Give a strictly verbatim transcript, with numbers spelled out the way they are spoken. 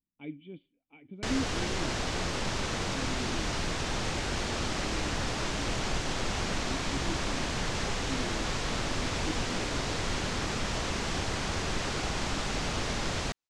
I just because I, I